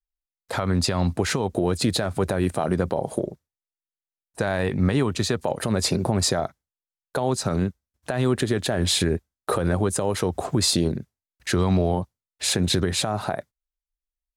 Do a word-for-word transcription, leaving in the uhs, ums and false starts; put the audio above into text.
他们将不受国际战俘待遇法律的保护。在没有这些保障的情况下，高层担忧这些战士可能会遭受酷刑、折磨，甚至被杀害。